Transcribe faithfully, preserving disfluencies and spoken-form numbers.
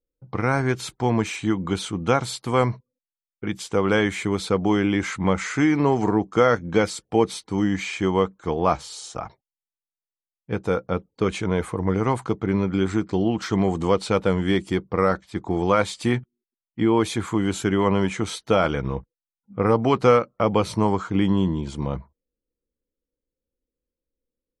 правит с помощью государства, представляющего собой лишь машину в руках господствующего класса. Эта отточенная формулировка принадлежит лучшему в двадцатом веке практику власти Иосифу Виссарионовичу Сталину. Работа об основах ленинизма.